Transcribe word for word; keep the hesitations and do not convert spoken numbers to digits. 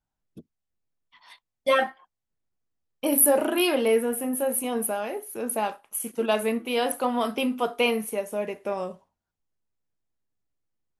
Ya, es horrible esa sensación, ¿sabes? O sea, si tú lo has sentido, es como de impotencia sobre todo.